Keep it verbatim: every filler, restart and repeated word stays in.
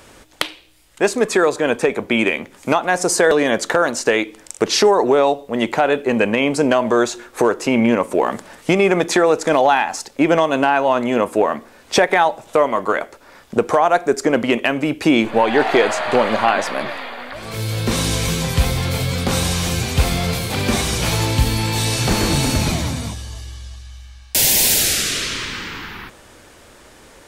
This material is going to take a beating, not necessarily in its current state, but sure it will when you cut it into names and numbers for a team uniform. You need a material that's going to last, even on a nylon uniform. Check out Thermogrip, the product that's going to be an M V P while your kid's doing the Heisman.